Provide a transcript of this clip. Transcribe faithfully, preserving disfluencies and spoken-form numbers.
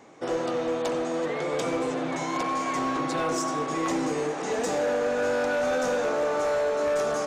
Just to be with you.